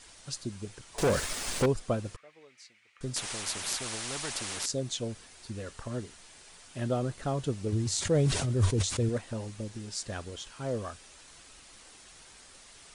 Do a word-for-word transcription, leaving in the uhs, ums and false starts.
trusted with the court, both by the prevalence of the principles of civil liberty essential to their party, and on account of the restraint under which they were held by the established hierarchy.